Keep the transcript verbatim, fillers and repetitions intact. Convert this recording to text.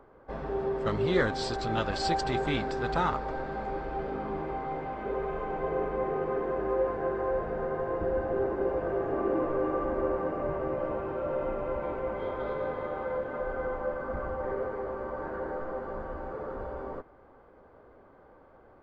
From here, it's just another sixty feet to the top.